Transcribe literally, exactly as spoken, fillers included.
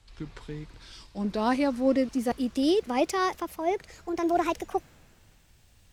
geprägt. Und daher wurde diese Idee weiter verfolgt und dann wurde halt geguckt,